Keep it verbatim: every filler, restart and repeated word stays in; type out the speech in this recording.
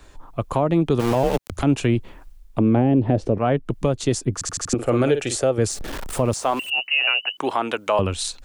According to the law of the country, a man has the right to purchase exemption from military service for a sum of two hundred dollars.